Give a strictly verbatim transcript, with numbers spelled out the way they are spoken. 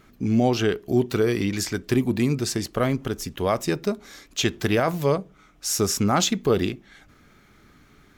може утре или след три години да се изправим пред ситуацията, че трябва с наши пари